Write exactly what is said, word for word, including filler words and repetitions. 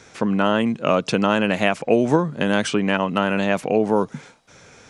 from nine uh, to nine and a half over, and actually now nine and a half over